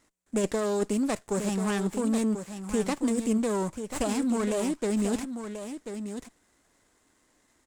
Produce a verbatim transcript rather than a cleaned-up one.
Để cầu tín vật của thành hoàng phu nhân thì các nữ tín đồ sẽ mua lễ tới miếu.